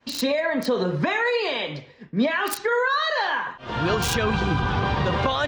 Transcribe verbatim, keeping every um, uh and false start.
Share until the very end. Meowscarada! We'll show you the fun.